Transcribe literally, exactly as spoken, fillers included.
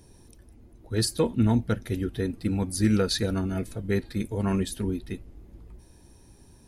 Questo non perché gli utenti Mozilla siano analfabeti o non istruiti.